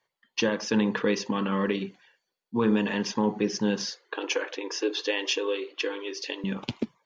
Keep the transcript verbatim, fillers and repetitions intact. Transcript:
Jackson increased minority, women and small business contracting substantially during his tenure.